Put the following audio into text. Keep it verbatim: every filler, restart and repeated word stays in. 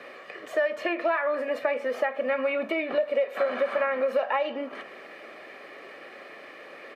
So two collaterals in the space of a second, then we do look at it from different angles. Look, Aiden